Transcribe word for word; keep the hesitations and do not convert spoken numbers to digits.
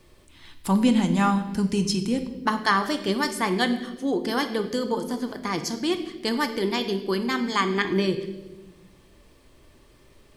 Phóng viên Hà Nho thông tin chi tiết. Báo cáo về kế hoạch giải ngân, vụ kế hoạch đầu tư Bộ Giao thông Vận tải cho biết kế hoạch từ nay đến cuối năm là nặng nề.